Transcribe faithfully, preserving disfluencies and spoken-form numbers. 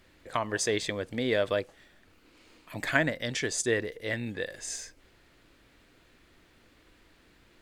conversation with me of like, I'm kind of interested in this.